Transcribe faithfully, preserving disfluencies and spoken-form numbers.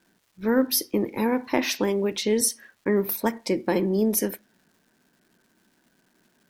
Verbs in Arapesh languages are inflected by means of